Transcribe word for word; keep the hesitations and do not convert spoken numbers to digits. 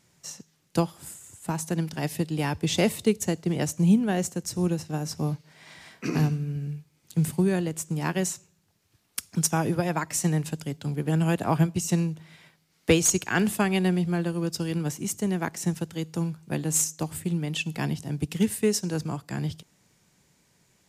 doch fast einem Dreivierteljahr beschäftigt, seit dem ersten Hinweis dazu. Das war so ähm, im Frühjahr letzten Jahres. Und zwar über Erwachsenenvertretung. Wir werden heute auch ein bisschen basic anfangen, nämlich mal darüber zu reden, was ist denn Erwachsenenvertretung, weil das doch vielen Menschen gar nicht ein Begriff ist und dass man auch gar nicht